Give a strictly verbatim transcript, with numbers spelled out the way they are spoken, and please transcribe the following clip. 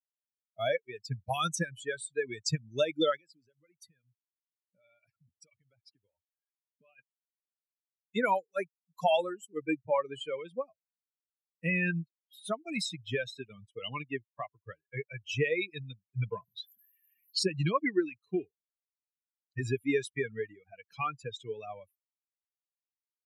All right, we had Tim Bontemps yesterday. We had Tim Legler. I guess it was everybody Tim uh, talking basketball. But, you know, like callers were a big part of the show as well. And somebody suggested on Twitter, I want to give proper credit, a, a Jay in the in the Bronx said, you know what would be really cool is if E S P N Radio had a contest to allow a